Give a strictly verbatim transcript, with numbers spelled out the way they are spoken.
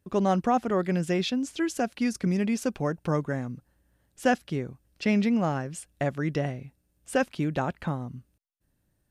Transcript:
local nonprofit organizations through C E F Q's Community Support Program. C E F Q, changing lives every day. C E F Q dot com.